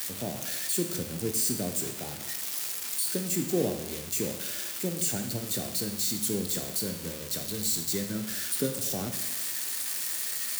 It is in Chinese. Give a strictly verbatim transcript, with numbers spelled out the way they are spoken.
的话，就可能会刺到嘴巴。根据过往的研究，用传统矫正器做矫正的矫正时间呢，跟滑